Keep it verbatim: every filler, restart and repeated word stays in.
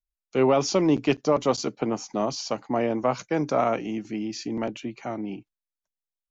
Fe welsom ni guto dros y penwythnos ac mae e'n fachgen da i fi sy'n medru canu.